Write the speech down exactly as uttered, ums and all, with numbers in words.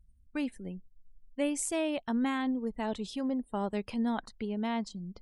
Briefly, they say a man without a human father cannot be imagined.